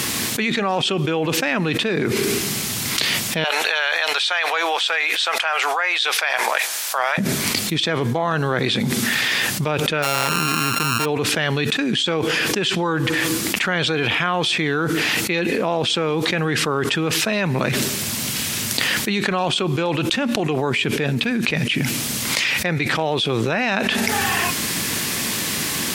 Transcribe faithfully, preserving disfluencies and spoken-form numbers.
But you can also build a family too. And uh, in the same way, we'll say sometimes raise a family, right? Used to have a barn raising. But uh, you can build a family too. So this word translated house here, it also can refer to a family. But you can also build a temple to worship in too, can't you? And because of that,